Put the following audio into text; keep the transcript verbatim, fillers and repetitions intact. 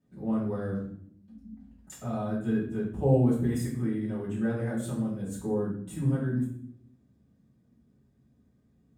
one where uh, the the poll was basically, you know, would you rather have someone that scored two hundred